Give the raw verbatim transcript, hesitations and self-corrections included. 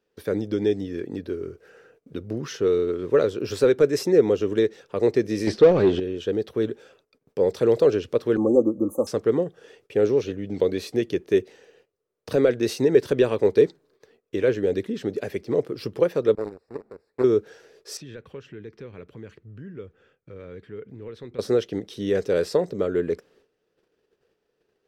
Faire ni de nez ni, ni de, de bouche. Euh, voilà, je ne savais pas dessiner. Moi, je voulais raconter des histoires et j'ai jamais trouvé... Le... Pendant très longtemps, je n'ai pas trouvé le moyen de, de le faire simplement. Puis un jour, j'ai lu une bande dessinée qui était très mal dessinée, mais très bien racontée. Et là, j'ai eu un déclic. Je me dis, ah, effectivement, on peut, je pourrais faire de la bande dessinée. Euh, si j'accroche le lecteur à la première bulle, euh, avec le, une relation de personnage qui, qui est intéressante, ben, le lecteur